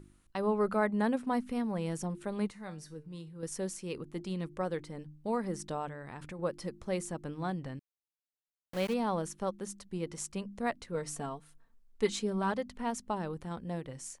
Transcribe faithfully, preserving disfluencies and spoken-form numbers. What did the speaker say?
I will regard none of my family as on friendly terms with me who associate with the Dean of Brotherton or his daughter after what took place up in London." Lady Alice felt this to be a distinct threat to herself, but she allowed it to pass by without notice.